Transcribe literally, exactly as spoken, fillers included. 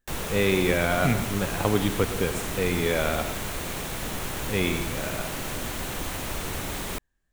a uh, hmm. how would you put this? A uh, a uh,